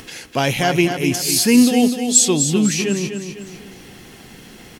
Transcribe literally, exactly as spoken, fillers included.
by having a single solution